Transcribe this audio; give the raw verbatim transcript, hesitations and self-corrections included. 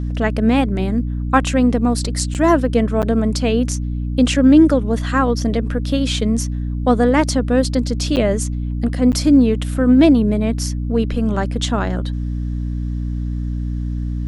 like a madman, uttering the most extravagant rhodomontades, intermingled with howls and imprecations, while the latter burst into tears and continued for many minutes weeping like a child.